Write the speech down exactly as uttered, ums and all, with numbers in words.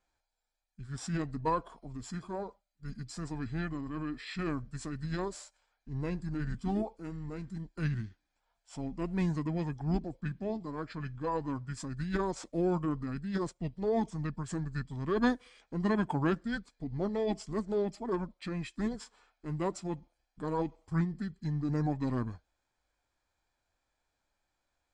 If you see at the back of the Sikha, it says over here that the Rebbe shared these ideas in nineteen eighty-two and nineteen eighty. So that means that there was a group of people that actually gathered these ideas, ordered the ideas, put notes, and they presented it to the Rebbe, and the Rebbe corrected it, put more notes, less notes, whatever, changed things, and that's what got out printed in the name of the Rebbe.